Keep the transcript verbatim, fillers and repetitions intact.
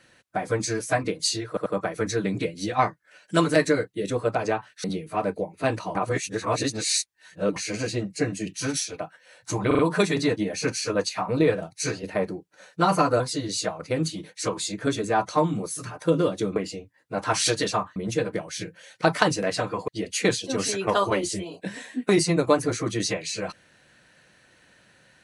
百分之三点七和和百分之零点一二。那么在这儿也就和大家引发的广泛讨论，实际是呃实质性证据支持的。主流科学界也是持了强烈的质疑态度。NASA 的系小天体首席科学家汤姆斯塔特勒就卫星，那他实际上明确的表示，它看起来像颗彗，也确实就是颗彗星。卫星的观测数据显示，